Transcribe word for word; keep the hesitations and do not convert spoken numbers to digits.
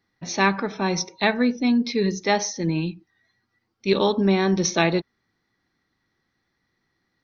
sacrificed everything to his destiny, the old man decided